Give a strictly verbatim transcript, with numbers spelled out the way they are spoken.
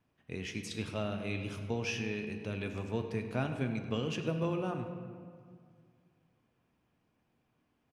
שהצליחה לכבוש את הלבבות כאן, ומתברר שגם בעולם.